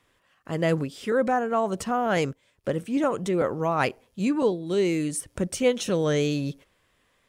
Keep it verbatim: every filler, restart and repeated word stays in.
I know we hear about it all the time, but if you don't do it right, you will lose potentially